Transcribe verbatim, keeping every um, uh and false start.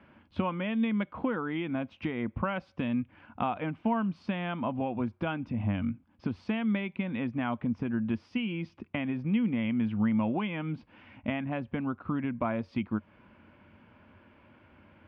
So a man named McQuarrie, and that's J A. Preston, uh, informed Sam of what was done to him. So Sam Macon is now considered deceased, and his new name is Remo Williams, and has been recruited by a secret